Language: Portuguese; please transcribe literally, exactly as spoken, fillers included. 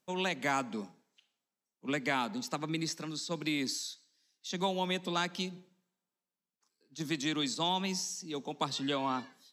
o legado. O legado, a gente estava ministrando sobre isso. Chegou um momento lá que dividiram os homens e eu compartilhei uma,